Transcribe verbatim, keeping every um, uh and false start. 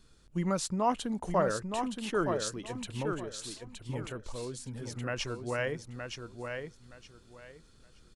We must not inquire must not too curiously too into motives, he interposed in his measured way. Measured way.